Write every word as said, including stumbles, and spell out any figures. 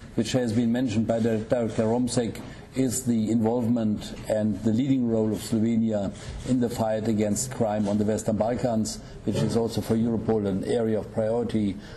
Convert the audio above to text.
which has been mentioned by Director Romsek, is the involvement and the leading role of Slovenia in the fight against crime on the Western Balkans, which is also for Europol an area of priority.